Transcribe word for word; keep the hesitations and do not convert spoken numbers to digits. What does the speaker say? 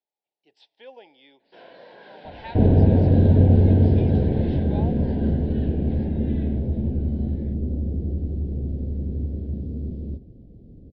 it's filling you. What happens is,